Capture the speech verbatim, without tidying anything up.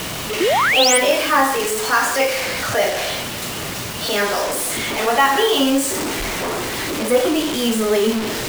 And it has these plastic clip handles. And what that means is they can be easily